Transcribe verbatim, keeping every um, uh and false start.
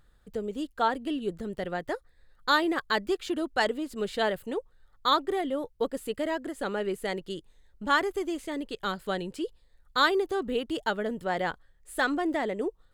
తొమ్మిది కార్గిల్ యుద్ధం తర్వాత, ఆయన అధ్యక్షుడు పర్వేజ్ ముషారఫ్ను ఆగ్రాలో ఒక శిఖరాగ్ర సమావేశానికి భారతదేశానికి ఆహ్వానించి, ఆయనతో భేటీ అవడం ద్వారా సంబంధాలను